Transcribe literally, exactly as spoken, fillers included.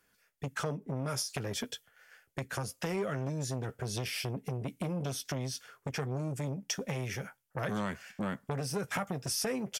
become emasculated because they are losing their position in the industries which are moving to Asia, right? Right, right. What is happening at the same